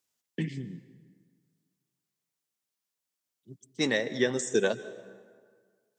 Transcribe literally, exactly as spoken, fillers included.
İkisine yanı sıra